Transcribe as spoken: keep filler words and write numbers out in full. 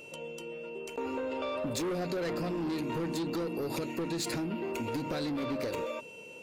যোৰহাটৰ এখন নিৰ্ভৰযোগ্য ঔষধ প্ৰতিষ্ঠান দীপালী মেডিকেল।